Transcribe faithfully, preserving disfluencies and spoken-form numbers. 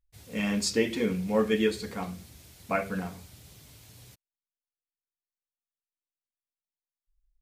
And stay tuned, more videos to come. Bye for now.